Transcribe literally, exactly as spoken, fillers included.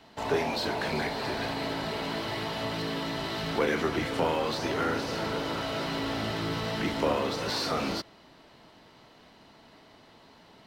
Things are connected. Whatever befalls the earth, befalls the suns.